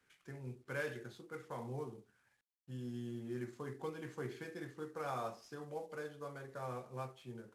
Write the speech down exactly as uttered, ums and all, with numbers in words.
tem um prédio que é super famoso, e ele foi, quando ele foi feito, ele foi para ser o maior prédio da América Latina.